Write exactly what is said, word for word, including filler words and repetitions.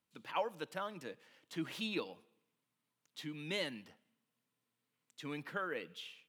The power of the tongue to, to heal, to mend, to encourage,